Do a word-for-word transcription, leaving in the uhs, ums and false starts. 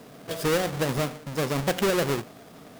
C'est dans un, dans un baccalauréat.